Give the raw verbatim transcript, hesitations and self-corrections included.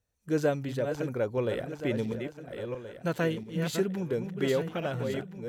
गोजाम बिजाब फानग्रा गलाया बेनोमोन। नाथाय बिसोर बुंदों बेयाव फाना होयो।